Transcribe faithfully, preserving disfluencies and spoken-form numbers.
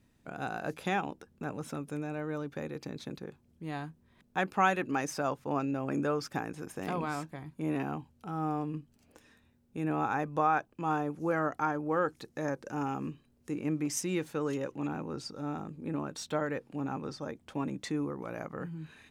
uh, account, that was something that I really paid attention to. Yeah. I prided myself on knowing those kinds of things. Oh, wow, okay. You know, um, you know, I bought my, where I worked at um, the N B C affiliate when I was, uh, you know, it started when I was like twenty-two or whatever. Mm-hmm.